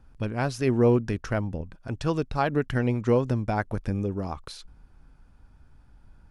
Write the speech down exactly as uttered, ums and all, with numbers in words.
but as they rowed they trembled, until the tide returning drove them back within the rocks.